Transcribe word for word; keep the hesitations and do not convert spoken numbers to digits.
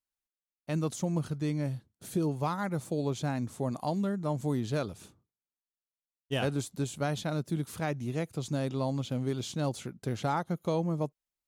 En dat sommige dingen veel waardevoller zijn voor een ander dan voor jezelf. Ja. He, dus, dus wij zijn natuurlijk vrij direct als Nederlanders en willen snel ter, ter zake komen. Wat